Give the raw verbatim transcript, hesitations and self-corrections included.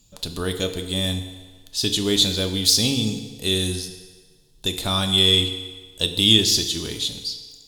to break up again. Situations that we've seen is the Kanye Adidas situations.